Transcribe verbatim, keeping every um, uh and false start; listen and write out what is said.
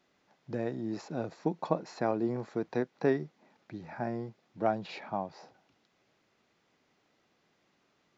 there is a food court selling Fritada behind Branch's house